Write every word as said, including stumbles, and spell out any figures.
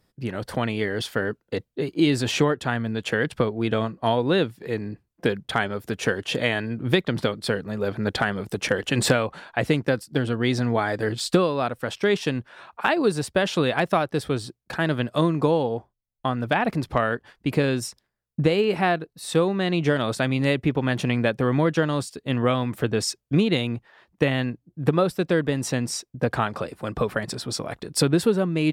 you know, twenty years for it, it is a short time in the church, but we don't all live in the time of the church, and victims don't certainly live in the time of the church. And so I think that's there's a reason why there's still a lot of frustration. I was especially, I thought this was kind of an own goal on the Vatican's part, because they had so many journalists. I mean, they had people mentioning that there were more journalists in Rome for this meeting than the most that there had been since the conclave when Pope Francis was elected. So this was a major